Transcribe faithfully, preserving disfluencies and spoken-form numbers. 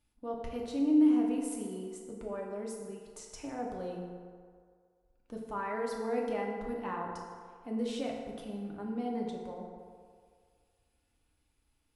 While pitching in the heavy seas, the boilers leaked terribly. The fires were again put out, and the ship became unmanageable.